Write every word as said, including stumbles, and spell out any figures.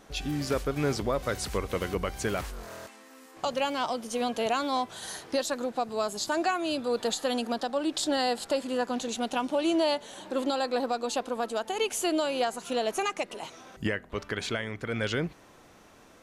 i zapewne złapać sportowego bakcyla. Od rana, od dziewiątej rano pierwsza grupa była ze sztangami, był też trening metaboliczny, w tej chwili zakończyliśmy trampoliny, równolegle chyba Gosia prowadziła T R X-y, no i ja za chwilę lecę na ketle. Jak podkreślają trenerzy,